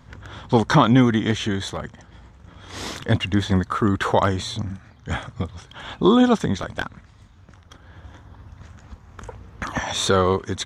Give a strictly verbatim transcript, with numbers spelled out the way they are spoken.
little continuity issues like introducing the crew twice and yeah, little, little things like that. So it's